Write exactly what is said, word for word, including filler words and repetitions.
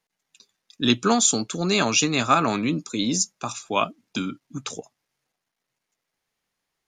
Les plans sont tournés en général en une prise, parfois deux ou trois.